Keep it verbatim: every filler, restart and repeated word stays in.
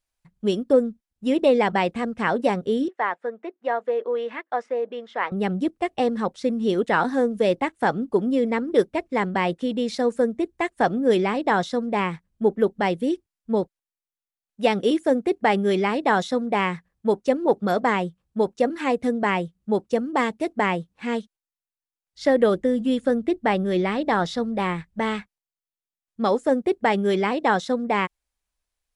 Nguyễn Tuân. Dưới đây là bài tham khảo dàn ý và phân tích do vê u i hát o xê biên soạn nhằm giúp các em học sinh hiểu rõ hơn về tác phẩm cũng như nắm được cách làm bài khi đi sâu phân tích tác phẩm Người lái đò sông Đà. Mục lục bài viết. một. Dàn ý phân tích bài Người lái đò sông Đà. một chấm một Mở bài. một chấm hai Thân bài. một chấm ba Kết bài. hai. Sơ đồ tư duy phân tích bài Người lái đò sông Đà. ba. Mẫu phân tích bài Người lái đò sông Đà.